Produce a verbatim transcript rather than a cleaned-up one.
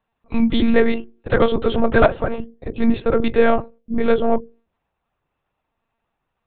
Pillevi, ta kasutas oma telefoni, et lindistada video, milles oma